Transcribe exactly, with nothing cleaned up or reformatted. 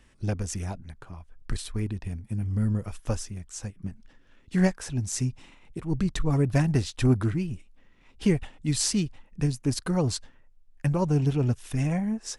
Lebeziatnikov persuaded him in a murmur of fussy excitement. "Your Excellency, it will be to our advantage to agree. Here, you see, there's this girl's, and all their little affairs.